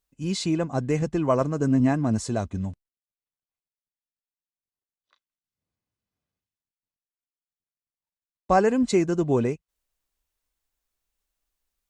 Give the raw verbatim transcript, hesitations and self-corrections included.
ഈ ശീലം അദ്ദേഹത്തിൽ വളർന്നതെന്ന് ഞാൻ മനസ്സിലാക്കുന്നു. പലരും ചെയ്തതുപോലെ